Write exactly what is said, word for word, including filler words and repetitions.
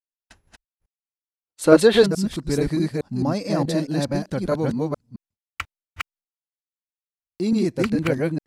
சஜஷன்ஸ்க்கு பிறகு my option list தட்டவும் இங்கே தட்டுங்கள்.